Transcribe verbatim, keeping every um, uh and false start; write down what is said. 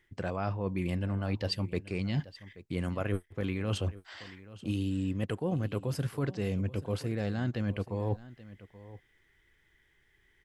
trabajo viviendo en una habitación pequeña y en un barrio peligroso. Y me tocó, me tocó ser fuerte, me tocó seguir adelante, me tocó